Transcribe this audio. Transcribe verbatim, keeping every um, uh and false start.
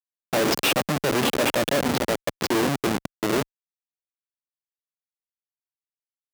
Als Schattenberichterstatter unserer Fraktion bin ich froh,